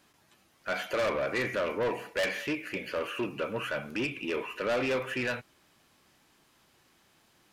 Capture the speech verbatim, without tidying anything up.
Es troba des del Golf Pèrsic fins al sud de Moçambic i Austràlia Occidental.